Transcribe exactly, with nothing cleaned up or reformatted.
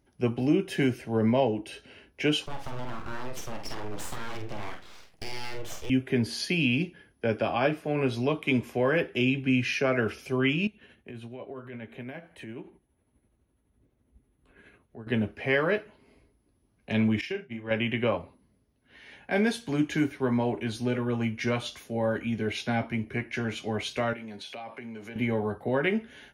The Bluetooth remote just you can see that the iPhone is looking for it. A B Shutter three is what we're going to connect to. We're going to pair it, and we should be ready to go. And this Bluetooth remote is literally just for either snapping pictures or starting and stopping the video recording.